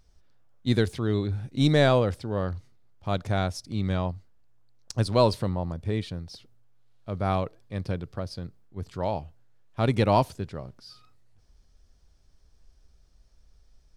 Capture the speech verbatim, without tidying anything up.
either through email or through our podcast email, as well as from all my patients, about antidepressant withdrawal, how to get off the drugs.